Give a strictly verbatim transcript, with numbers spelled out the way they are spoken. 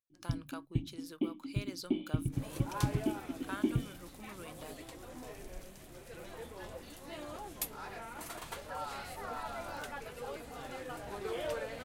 gutandika kwikirizibwa kuheereza omu gavumenti kandi omu rukumi rwenda